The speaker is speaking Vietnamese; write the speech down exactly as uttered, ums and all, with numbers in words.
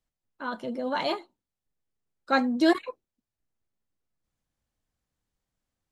Ờ, kiểu kiểu vậy á. Còn chưa.